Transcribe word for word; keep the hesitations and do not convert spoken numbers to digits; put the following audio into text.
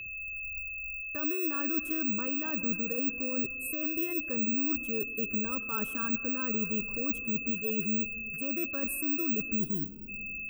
तमिलनाडु च मायिलादुथुरई कोल सेम्बियन कंदियूर च इक नवपाषाण कल्हाड़ी दी खोज कीती गेई ही जेह्दे पर सिंधु लिपि ही।